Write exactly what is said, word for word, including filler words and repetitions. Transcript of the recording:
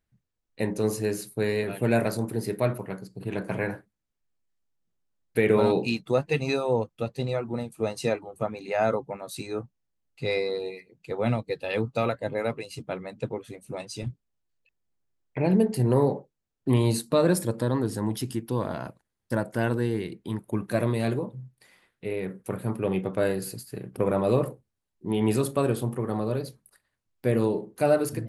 Entonces fue, fue Vale. la razón principal por la que escogí la carrera. Bueno, Pero ¿y tú has tenido, tú has tenido alguna influencia de algún familiar o conocido que, que, bueno, que te haya gustado la carrera principalmente por su influencia? realmente no. Mis padres trataron desde muy chiquito a tratar de inculcarme algo. Eh, por ejemplo, mi papá es este, programador. Mi- mis dos padres son programadores, pero cada vez que